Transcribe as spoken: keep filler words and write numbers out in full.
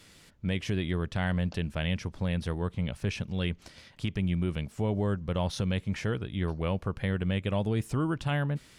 Make sure that your retirement and financial plans are working efficiently, keeping you moving forward, but also making sure that you're well prepared to make it all the way through retirement